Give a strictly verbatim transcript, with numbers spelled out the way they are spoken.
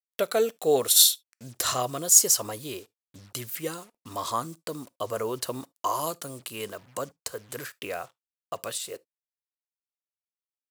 ओब्स्टकल् course धावनस्य समये दिव्या महान्तम् अवरोधम् आतङ्केन बद्धदृष्ट्या अपश्यत्।